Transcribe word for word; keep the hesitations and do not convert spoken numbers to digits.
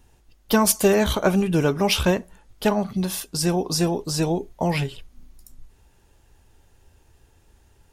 quinze TER avenue de la Blancheraie, quarante-neuf, zéro zéro zéro, Angers